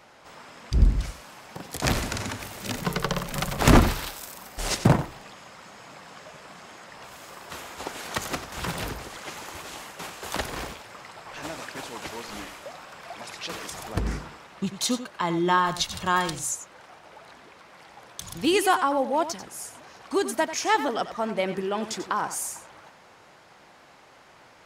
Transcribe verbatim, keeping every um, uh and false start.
We took a large prize. These are our waters. Goods that travel upon them belong to us.